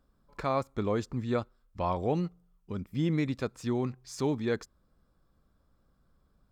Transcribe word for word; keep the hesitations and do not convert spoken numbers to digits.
Podcast beleuchten wir, warum und wie Meditation so wirkt.